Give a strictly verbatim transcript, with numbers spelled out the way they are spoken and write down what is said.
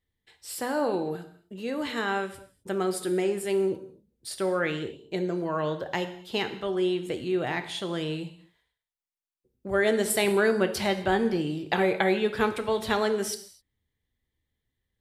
So, you have the most amazing story in the world. I can't believe that you actually were in the same room with Ted Bundy. Are are you comfortable telling this